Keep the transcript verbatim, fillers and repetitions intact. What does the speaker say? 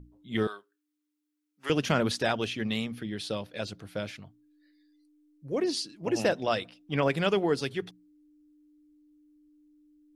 you're really trying to establish your name for yourself as a professional. What is what is that like? You know, like in other words, like you're